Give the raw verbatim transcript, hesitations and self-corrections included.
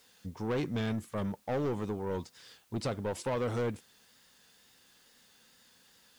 great men from all over the world. We talk about fatherhood,